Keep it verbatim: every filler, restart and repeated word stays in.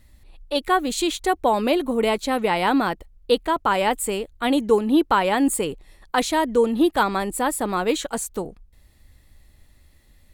एका विशिष्ट पॉमेल घोड्याच्या व्यायामात एका पायाचे आणि दोन्ही पायांचे अशा दोन्ही कामांचा समावेश असतो.